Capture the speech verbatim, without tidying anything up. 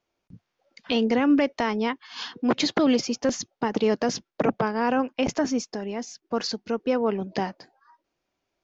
En Gran Bretaña, muchos publicistas patriotas propagaron estas historias por su propia voluntad.